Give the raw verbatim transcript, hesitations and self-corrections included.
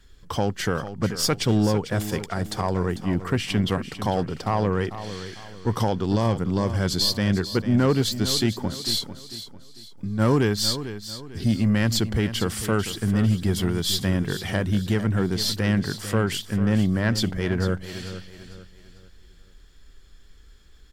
culture, culture, but it's such a low such ethic, a low I tolerate you. Christians aren't Christians called to tolerate. tolerate. We're called to love, and love has a standard. But notice the sequence. Notice he emancipates her first, and then he gives her the standard. Had he given her the standard first and then emancipated her,